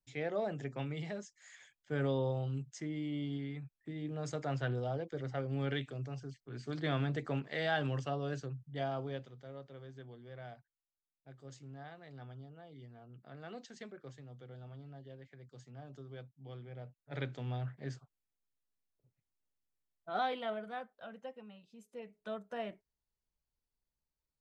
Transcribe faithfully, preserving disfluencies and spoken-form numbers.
ligero, entre comillas, pero mm, sí, sí, no está tan saludable, pero sabe muy rico. Entonces, pues últimamente com- he almorzado eso. Ya voy a tratar otra vez de volver a, a cocinar en la mañana y en la, en la noche siempre cocino, pero en la mañana ya dejé de cocinar, entonces voy a volver a, a retomar eso. Ay, la verdad, ahorita que me dijiste torta de